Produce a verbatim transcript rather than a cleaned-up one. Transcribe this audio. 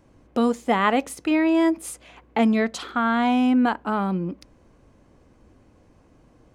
both that experience and your time um,